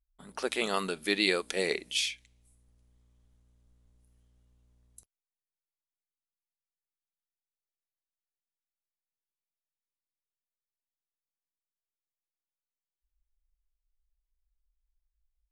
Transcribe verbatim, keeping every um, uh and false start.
I'm clicking on the video page.